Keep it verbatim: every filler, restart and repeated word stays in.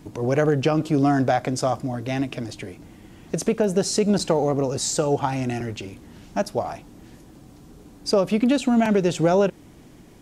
or whatever junk you learned back in sophomore organic chemistry. It's because the sigma star orbital is so high in energy. That's why. So if you can just remember this relative